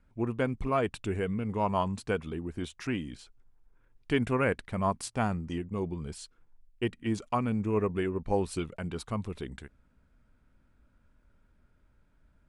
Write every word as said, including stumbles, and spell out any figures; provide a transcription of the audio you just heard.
would have been polite to him and gone on steadily with his trees. Tintoret cannot stand the ignobleness. It is unendurably repulsive and discomforting to him.